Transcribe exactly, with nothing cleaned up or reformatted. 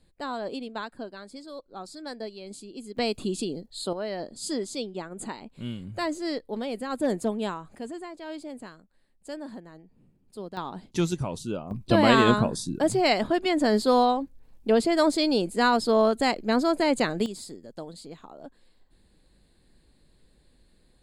到了一零八课纲，其实老师们的研习一直被提醒所谓的适性扬才，嗯，但是我们也知道这很重要，可是在教育现场真的很难做到、欸、就是考试啊，讲白一点就考试、啊、而且会变成说有些东西你知道说在比方说在讲历史的东西好了，